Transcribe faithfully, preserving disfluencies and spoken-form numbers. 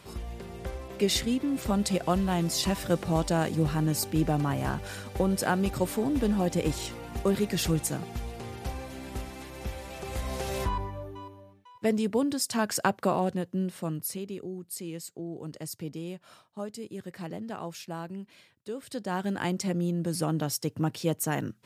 Geschrieben von T-Onlines Chefreporter Johannes Bebermeier. Und am Mikrofon bin heute ich, Ulrike Schulze. Wenn die Bundestagsabgeordneten von C D U, C S U und S P D heute ihre Kalender aufschlagen, dürfte darin ein Termin besonders dick markiert sein.